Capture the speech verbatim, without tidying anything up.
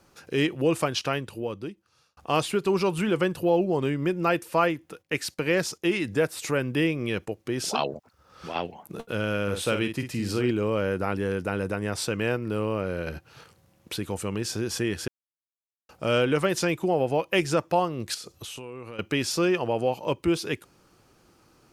et Wolfenstein trois D. Ensuite, aujourd'hui, le vingt-trois août, on a eu Midnight Fight Express et Death Stranding pour P C. Wow! Wow. Euh, ça avait été teasé là, dans, le, dans la dernière semaine. Là, euh, c'est confirmé. C'est, c'est, c'est... Euh, le vingt-cinq août, on va voir Exapunks sur P C. On va voir Opus Echo